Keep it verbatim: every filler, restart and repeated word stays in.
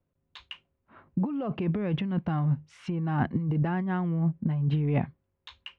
Goodluck Ebele Jonathan si na ndịda anyanwụ Nigeria.